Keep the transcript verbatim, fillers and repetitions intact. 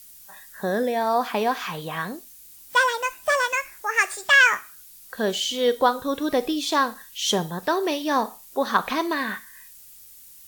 河流还有海洋。再来呢，再来呢，我好期待哦。可是光秃秃的地上什么都没有，不好看嘛。